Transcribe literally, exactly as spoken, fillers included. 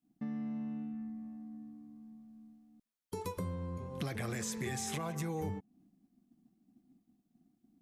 Legal S B S Radio